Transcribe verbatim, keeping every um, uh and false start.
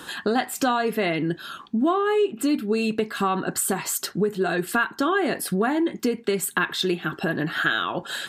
Let's dive in. Why did we become obsessed with low-fat diets? When did this actually happen and how?